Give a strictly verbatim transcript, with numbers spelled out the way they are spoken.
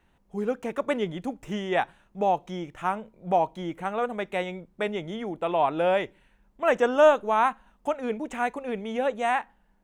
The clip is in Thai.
หุยแล้วแกก็เป็นอย่างนี้ทุกทีอ่ะบอกกี่ครั้งบอกกี่ครั้งแล้วทำไมแกยังเป็นอย่างนี้อยู่ตลอดเลยเมื่อไหร่จะเลิกวะคนอื่นผู้ชายคนอื่นมีเยอะแยะ